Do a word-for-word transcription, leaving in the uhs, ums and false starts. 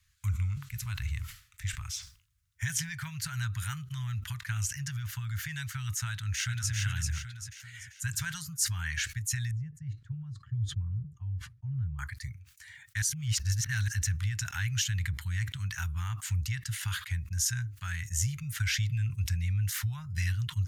Und nun geht's weiter hier. Viel Spaß. Herzlich willkommen zu einer brandneuen Podcast-Interview-Folge. Vielen Dank für eure Zeit und schön, dass ihr wieder reinhört. Seit zweitausendzwei spezialisiert sich Thomas Klusmann auf Online-Marketing. Er ist das etablierte eigenständige Projekt und erwarb fundierte Fachkenntnisse bei sieben verschiedenen Unternehmen vor, während und